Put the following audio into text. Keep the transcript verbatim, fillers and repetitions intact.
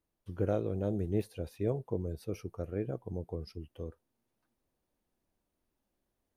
Grado en Administración, comenzó su carrera como consultor.